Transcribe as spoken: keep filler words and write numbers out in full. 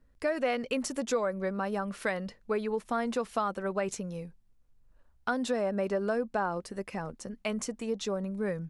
Go then into the drawing room, my young friend, where you will find your father awaiting you." Andrea made a low bow to the Count and entered the adjoining room.